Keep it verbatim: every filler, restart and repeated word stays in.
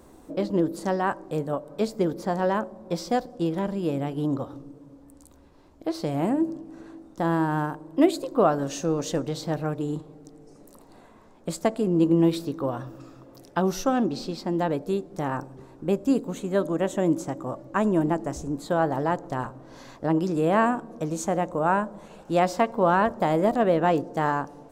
ez neutzala edo ez deutzadala ezer igarri eragingo. Ez, eh? Ta noiztikoa duzu zeure zer hori? Ez dakit nik noiztikoa. Auzoan bizi izan da beti, eta beti ikusi dut gurasoentzako haino nata zintzoa dala, eta langilea, elizarakoa, iasakoa, eta ederra bebai, eta